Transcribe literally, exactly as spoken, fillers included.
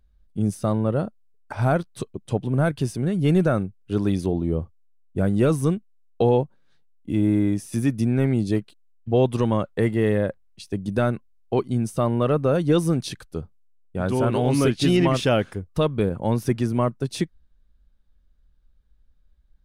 insanlara, her to- toplumun her kesimine yeniden release oluyor. Yani yazın o e, sizi dinlemeyecek Bodrum'a, Ege'ye işte giden o insanlara da yazın çıktı. Yani doğru, sen on sekiz onlar için yeni Mart, bir şarkı. Tabii on sekiz Mart'ta çık.